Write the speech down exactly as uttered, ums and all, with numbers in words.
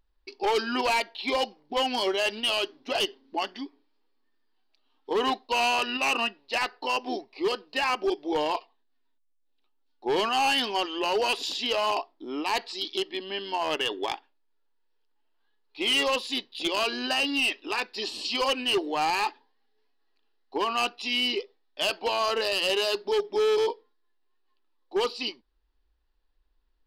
Olúwa kí ó gbóhùn rẹ ní ọjọ́ ìpọ́njú. Orúkọ Ọlọ́run Jákọ́bù kí ó dáàbò bò ọ́. Kó rán ìrànlọ́wọ́ sí ọ láti ibi mímọ́ rẹ̀ wá. Kí ó sì tì ọ́ lẹ́yìn láti Síónì wá. Kó rántí ẹbọ rẹ̀ rẹ gbogbo. Kó sì